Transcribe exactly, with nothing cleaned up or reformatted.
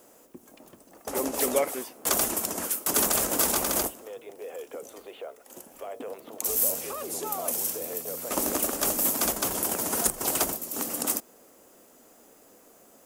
Schon gar nicht. Nicht mehr den Behälter zu sichern. Weiteren Zugriff auf den Behälter verhindern.